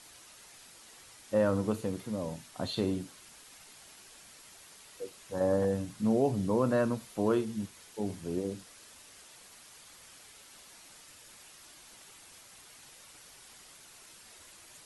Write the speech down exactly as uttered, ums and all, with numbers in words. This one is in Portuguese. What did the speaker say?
É, eu não gostei muito não. Achei, é, não ornou, né? Não foi, não envolveu.